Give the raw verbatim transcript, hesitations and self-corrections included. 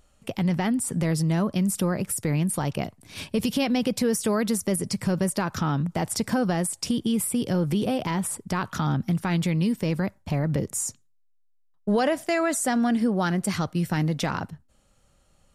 and events, there's no in-store experience like it. If you can't make it to a store, just visit tecovas dot com. That's Tecovas, T E C O V A S dot com, and find your new favorite pair of boots. What if there was someone who wanted to help you find a job?